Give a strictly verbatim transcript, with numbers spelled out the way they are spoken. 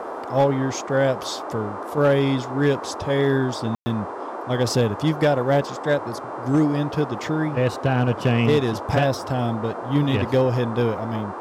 all your straps for frays, rips, tears, and then, like I said, if you've got a ratchet strap that's grew into the tree, it's time to change. It is past time, but you need yes. to go ahead and do it. I mean,